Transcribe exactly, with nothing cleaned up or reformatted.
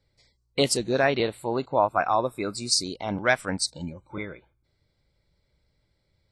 It's a good idea to fully qualify all the fields you see and reference in your query.